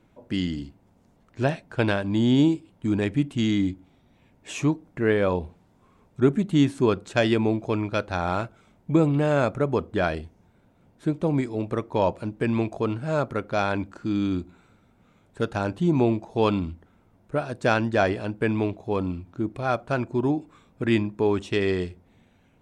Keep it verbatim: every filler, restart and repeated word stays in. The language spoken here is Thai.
ปีและขณะนี้อยู่ในพิธีชุกเดรลหรือพิธีสวดชัยมงคลคาถาเบื้องหน้าพระบทใหญ่ซึ่งต้องมีองค์ประกอบอันเป็นมงคลห้าประการคือสถานที่มงคลพระอาจารย์ใหญ่อันเป็นมงคลคือภาพท่านคุรุรินโปเช